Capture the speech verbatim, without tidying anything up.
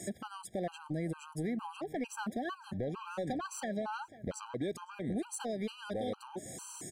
scolaire d'aujourd'hui. Bonjour Félix-Antoine. Bonjour. Comment ça va? Ben, ça va bien toi-même. Oui, ça va bien. Bon,